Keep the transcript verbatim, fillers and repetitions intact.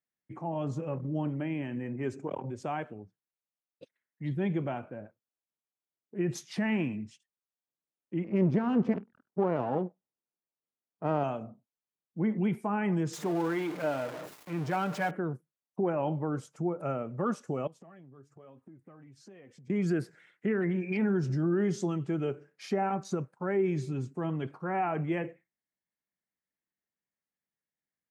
because of one man and his twelve disciples. You think about that. It's changed. In John chapter twelve, uh, we, we find this story uh, in John chapter twelve, verse, tw- uh, verse twelve, starting verse twelve through thirty-six. Jesus, here he enters Jerusalem to the shouts of praises from the crowd, yet